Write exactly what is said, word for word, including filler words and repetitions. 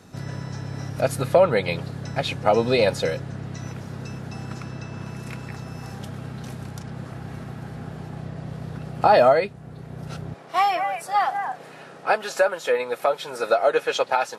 That's the phone ringing. I should probably answer it. Hi, Ari. Hey, what's up? I'm just demonstrating the functions of the artificial passing